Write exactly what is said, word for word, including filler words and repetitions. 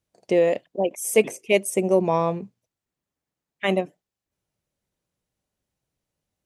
do it. Like, six kids, single mom. Kind of